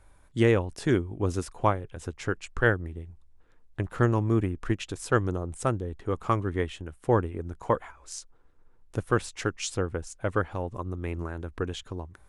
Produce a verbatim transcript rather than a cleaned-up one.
Yale, too, was as quiet as a church prayer meeting, and Colonel Moody preached a sermon on Sunday to a congregation of forty in the courthouse, the first church service ever held on the mainland of British Columbia.